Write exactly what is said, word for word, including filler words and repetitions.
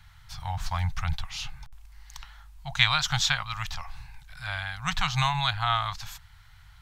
offline printers. Okay, let's go and set up the router. Uh, routers normally have the